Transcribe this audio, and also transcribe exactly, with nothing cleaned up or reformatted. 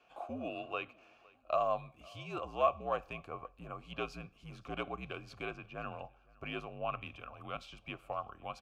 cool. Like, um, he a lot more, I think, of, you know, he doesn't, he's good at what he does. He's good as a general, but he doesn't want to be a general. He wants to just be a farmer. He wants